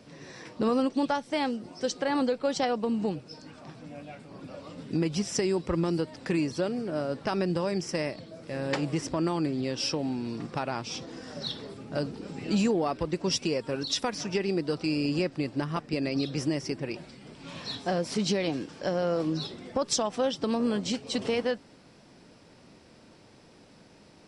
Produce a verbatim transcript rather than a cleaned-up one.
Domethënë nuk mund ta them të shtremën ndërkohë që ajo bën bum. Megjithse ju përmendët krizën, ta mendojmë se i dispononi një shumë parash. Ju apo dikush tjetër, çfarë sugjerimi do t'i jepnit në hapjen e një biznesi të ri? Uh, sugjerim. Uh, po të shofësh, domethënë në gjithë qytetet